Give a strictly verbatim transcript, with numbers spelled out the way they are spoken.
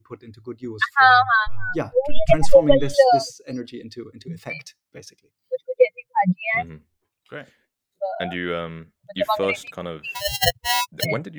put into good use for uh, yeah transforming this this energy into into effect basically. Mm-hmm. Great. And you um you first kind of when did you